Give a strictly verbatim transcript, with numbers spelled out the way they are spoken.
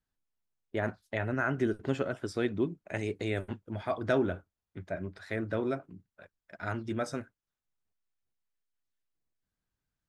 يعني يعني انا عندي ال اتناشر الف سايت دول، هي هي محا... دوله. انت متخيل دوله؟ عندي مثلا